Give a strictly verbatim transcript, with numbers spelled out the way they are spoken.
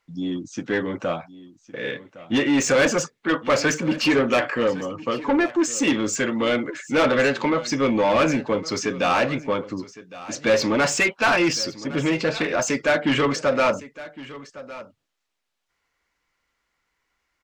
de se perguntar. É, e, e são essas preocupações que me tiram da cama. Falo, como é possível o ser humano... Não, na verdade, como é possível nós, enquanto sociedade, enquanto espécie humana, aceitar isso? Simplesmente aceitar que o jogo está dado.